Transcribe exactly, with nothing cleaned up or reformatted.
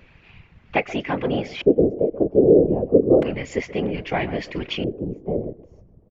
Taxi companies should instead continue their good work in assisting their drivers to achieve these standards.